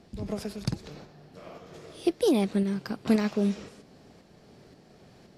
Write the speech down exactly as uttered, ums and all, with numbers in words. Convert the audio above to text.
Domn profesor, ce spune? E bine până, până acum.